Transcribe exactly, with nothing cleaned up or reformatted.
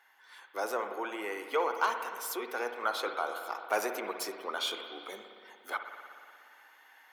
ואז הם אמרו לי, יו, אה, תנסו, תראה תמונה של בעלך. ואז הייתי מוציא תמונה של רובן, וה...